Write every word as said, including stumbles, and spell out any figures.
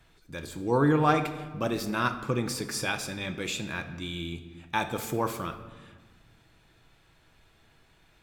that it's warrior-like, but is not putting success and ambition at the at the forefront.